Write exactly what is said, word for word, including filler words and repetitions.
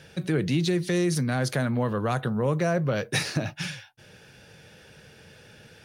through a D J phase, and now he's kind of more of a rock and roll guy, but